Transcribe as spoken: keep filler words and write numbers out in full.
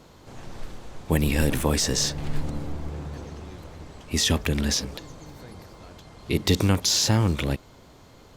when he heard voices. He stopped and listened. It did not sound like